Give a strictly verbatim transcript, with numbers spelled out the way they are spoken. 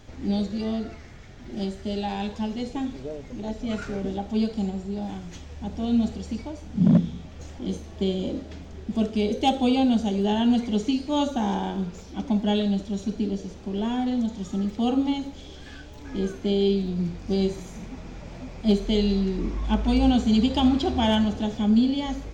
nos dio este, la alcaldesa, gracias por el apoyo que nos dio a, a todos nuestros hijos, este, porque este apoyo nos ayudará a nuestros hijos a, a comprarle nuestros útiles escolares, nuestros uniformes, este, y pues este, el apoyo nos significa mucho para nuestras familias.